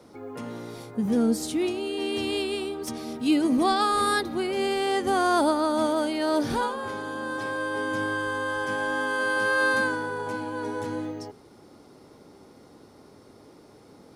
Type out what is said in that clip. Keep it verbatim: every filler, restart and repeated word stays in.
Those dreams you want with all your heart.